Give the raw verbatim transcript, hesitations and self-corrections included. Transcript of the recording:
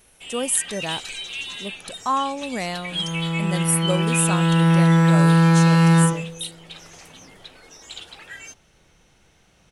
Joyce stood up, looked all around, and then slowly sauntered down the road in short distance.